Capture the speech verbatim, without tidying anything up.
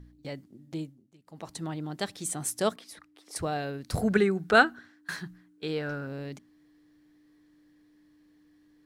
il y a des, des comportements alimentaires qui s'instaurent, qu'ils, qu'ils soient troublés ou pas. Et euh,